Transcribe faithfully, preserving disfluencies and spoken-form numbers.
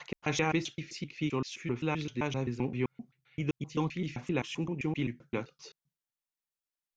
caractère spécifique sur le fuselage des avions identifie l'action du pilote.